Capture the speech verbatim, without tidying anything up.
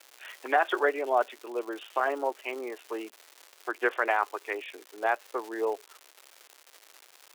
And that's what Radiologic delivers simultaneously for different applications. And that's the real